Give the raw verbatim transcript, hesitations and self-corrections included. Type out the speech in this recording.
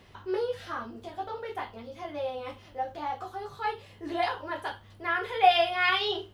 ไม่ขำแกก็ต้องไปจัดงานที่ทะเลไงแล้วแกก็ค่อยๆเลื้อยออกมาจากน้ำทะเลไง